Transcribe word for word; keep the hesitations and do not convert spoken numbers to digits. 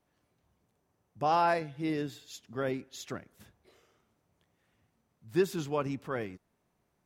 by His great strength. This is what he prays.